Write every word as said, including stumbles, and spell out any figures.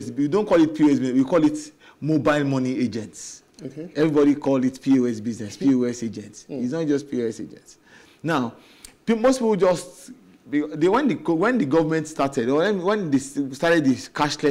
We don't call it P O S business. We call it mobile money agents. Okay. Everybody call it P O S business, P O S agents. Mm. It's not just P O S agents. Now, most people just they when the when the government started or when they started this cashless